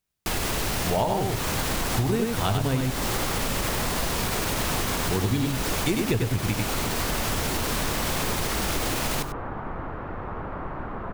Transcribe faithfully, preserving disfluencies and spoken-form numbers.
കുറെ കാലമായി ഒടുവിൽ എനിക്കത് കിട്ടി.